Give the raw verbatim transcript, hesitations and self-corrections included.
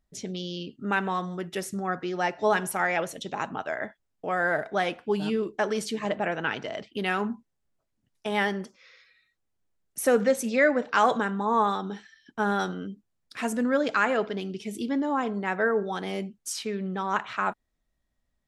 to me, my mom would just more be like, well, I'm sorry, I was such a bad mother. Or like, well, yeah. you, at least you had it better than I did, you know? And so this year without my mom, um, has been really eye-opening, because even though I never wanted to not have